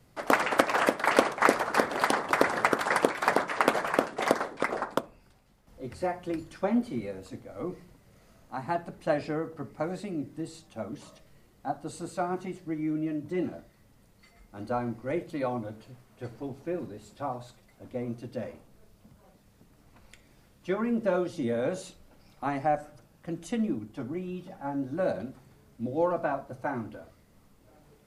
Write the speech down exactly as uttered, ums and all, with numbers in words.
Exactly twenty years ago, I had the pleasure of proposing this toast at the Society's reunion dinner, and I'm greatly honoured to fulfil this task again today. During those years, I have continued to read and learn more about the founder.